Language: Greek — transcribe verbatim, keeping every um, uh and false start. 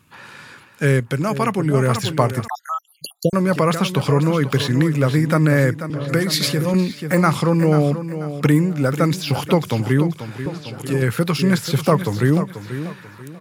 Ε, περνάω πάρα ε, πολύ ωραία στη Σπάρτη. Κάνω μια παράσταση στον χρόνο, η περσινή, δηλαδή ήταν πέρυσι σχεδόν ένα χρόνο πριν, δηλαδή ήταν στις οκτώ Οκτωβρίου και φέτος είναι στις επτά Οκτωβρίου.